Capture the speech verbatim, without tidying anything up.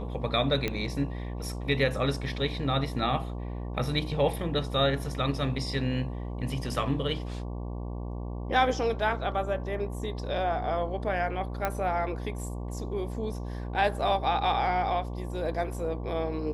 Propaganda gewesen. Das wird ja jetzt alles gestrichen, nach dies nach. Hast du nicht die Hoffnung, dass da jetzt das langsam ein bisschen in sich zusammenbricht? Ja, habe ich schon gedacht, aber seitdem zieht äh, Europa ja noch krasser am Kriegsfuß als auch äh, äh, auf diese ganze ähm,